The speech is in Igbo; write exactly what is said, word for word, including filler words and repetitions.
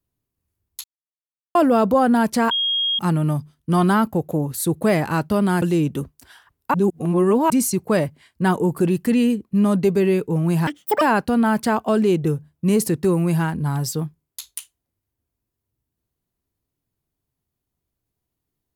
Bọọlụ abụọ na-acha anụnụ nọ n'akụkụ square atọ na-acha ọlaedo. Agbụrụ dị square na okirikiri nọdebere onwe ha. Square atọ na-acha ọlaedo na-esote onwe ha n'azụ.